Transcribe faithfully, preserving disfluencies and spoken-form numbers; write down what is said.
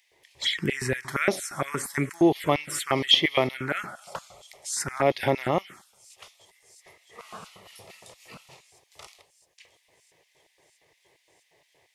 Ich lese etwas aus dem Buch von Swami Shivananda, Sadhana.